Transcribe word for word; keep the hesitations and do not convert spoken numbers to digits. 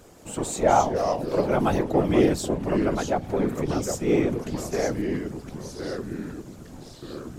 social, um programa recomeço, um programa de apoio financeiro que serve